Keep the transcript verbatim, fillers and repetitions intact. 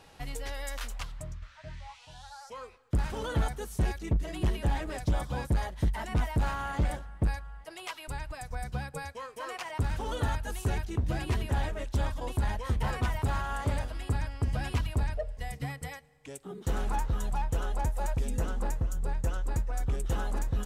I deserve you. Pull up the safety pin, me direct your whole side at my fire. Let me have you work, work, work, work, work. Pull up the safety pin, me direct your whole side at my fire. Let me work, let me have you work, dirt, dirt, dirt. I'm hot, hot, hot, fuck you.